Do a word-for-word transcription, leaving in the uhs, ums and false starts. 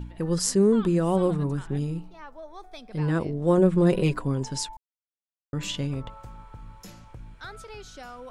It will soon be all over with me, yeah, we'll, we'll think about and not it. One of my acorns has or shade. On today's show,